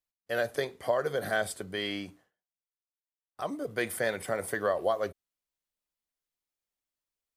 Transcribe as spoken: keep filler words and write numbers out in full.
And I think part of it has to be, I'm a big fan of trying to figure out why, like,